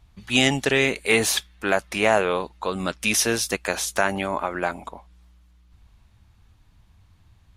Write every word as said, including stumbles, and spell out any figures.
Vientre es plateado con matices de castaño a blanco.